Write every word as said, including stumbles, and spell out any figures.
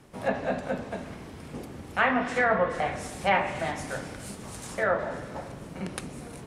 I'm a terrible tax tax master. Terrible.